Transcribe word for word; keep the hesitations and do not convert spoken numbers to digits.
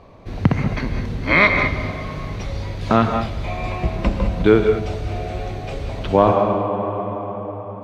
Un, deux, trois.